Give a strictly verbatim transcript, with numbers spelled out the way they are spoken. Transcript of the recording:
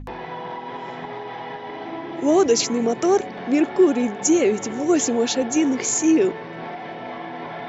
Лодочный мотор Меркурий девять, восемь лошадиных сил.